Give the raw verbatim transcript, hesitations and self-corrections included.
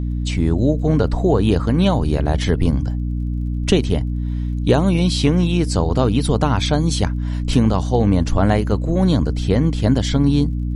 取蜈蚣的唾液和尿液来治病的。这天，杨云行医走到一座大山下，听到后面传来一个姑娘的甜甜的声音，